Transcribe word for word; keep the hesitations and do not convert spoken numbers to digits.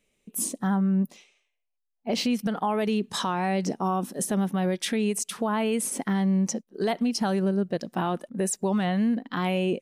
Um, she's been already part of some of my retreats twice. And let me tell you a little bit about this woman. I